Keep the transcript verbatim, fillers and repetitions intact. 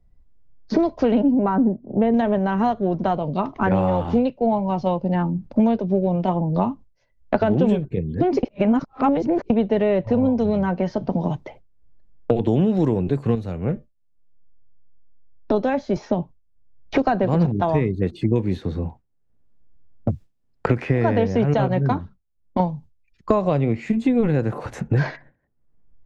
스노클링만 맨날 맨날 하고 온다던가 아니면 야, 국립공원 가서 그냥 동물도 보고 온다던가 약간 너무 좀 재밌겠는데? 솔직히 얘기나 까미신 티비들을 어, 드문드문하게 했었던 것 같아. 어, 너무 부러운데, 그런 삶을? 너도 할 수 있어. 휴가 내고 나는 갔다 못해, 와. 이제 직업이 있어서. 휴가 낼 그렇게 수 있지 하려면 않을까? 어. 휴가가 아니고 휴직을 해야 될 것 같은데?